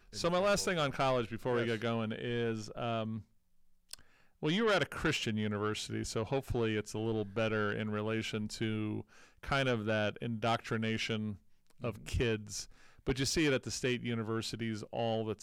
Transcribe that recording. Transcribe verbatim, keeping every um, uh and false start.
So my last thing on college before yes. we get going is, um, well, you were at a Christian university, so hopefully it's a little better in relation to kind of that indoctrination of kids. But you see it at the state universities all the